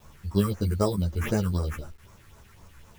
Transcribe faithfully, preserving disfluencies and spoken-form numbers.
including the development of Santa Rosa.